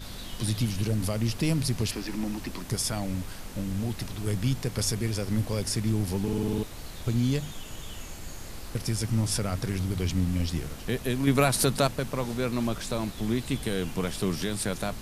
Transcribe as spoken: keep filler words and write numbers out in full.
positivos durante vários tempos e depois fazer uma multiplicação, um múltiplo do EBITDA para saber exatamente qual é que seria o valor da companhia. Certeza que não será três vírgula dois mil milhões de euros. Livrar-se da TAP é para o Governo uma questão política, por esta urgência, a TAP